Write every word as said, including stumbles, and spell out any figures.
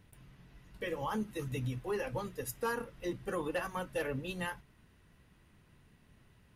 Pero antes de que pueda contestar, el programa termina.